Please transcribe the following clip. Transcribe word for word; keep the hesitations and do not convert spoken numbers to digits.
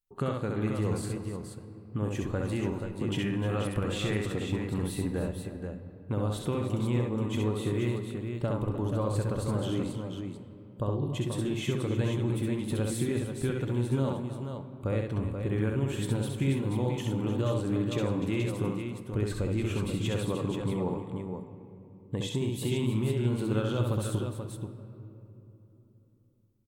Как огляделся. Ночь уходила, в очередной раз прощаясь, как будто навсегда. На востоке небо начало сереть, там пробуждался ото сна жизнь. Получится ли еще когда-нибудь увидеть рассвет, Петр не знал, поэтому, перевернувшись на спину, молча наблюдал за величавым действием, происходившим сейчас вокруг него. Ночные тени, медленно задрожав, отступили.